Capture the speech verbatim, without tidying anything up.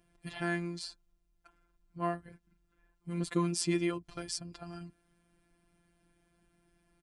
It hangs. Margaret, we must go and see the old place sometime.